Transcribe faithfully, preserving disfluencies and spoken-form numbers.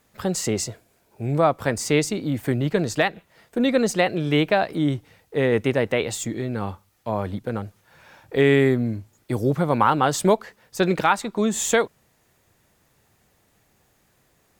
prinsesse. Hun var prinsesse i Fønikernes land. Fønikernes land ligger i øh, det, der i dag er Syrien og, og Libanon. Øh, Europa var meget, meget smuk, så den græske gud Zeus